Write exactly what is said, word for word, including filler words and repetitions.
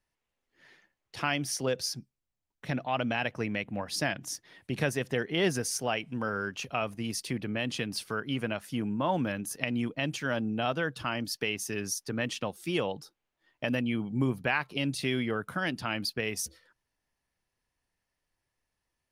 time slips can automatically make more sense, because if there is a slight merge of these two dimensions for even a few moments and you enter another time space's dimensional field and then you move back into your current time space,